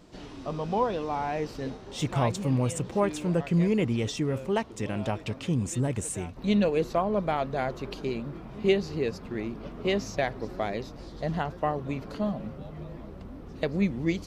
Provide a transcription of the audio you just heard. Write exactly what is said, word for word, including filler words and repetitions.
memorialized. And she called for more supports from the community as she reflected on Doctor King's legacy. You know, it's all about Doctor King, his history, his sacrifice, and how far we've come. Have we reached